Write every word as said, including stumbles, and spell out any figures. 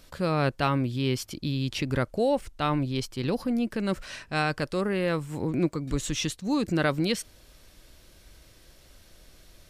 там есть и Чиграков, там есть и Лёха Никонов, которые, ну, как бы существуют наравне с